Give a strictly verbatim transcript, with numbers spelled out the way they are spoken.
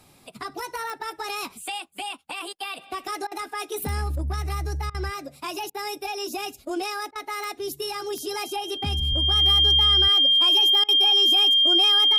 Aponta lá pra Coré. C V R quer tacador da facção. O quadrado tá armado, é gestão inteligente. O Meota tá na pista e a mochila cheia de pente. O quadrado tá armado, é gestão inteligente. O Meota